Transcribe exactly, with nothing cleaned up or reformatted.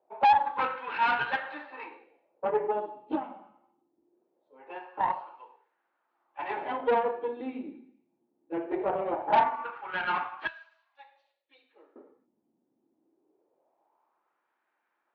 possible to have electricity, but it was done. So it is possible. And if you guys believe that becoming a wonderful and artistic